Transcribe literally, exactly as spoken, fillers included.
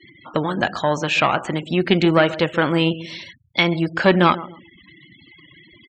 the one that calls the shots. And if you can do life differently and you could not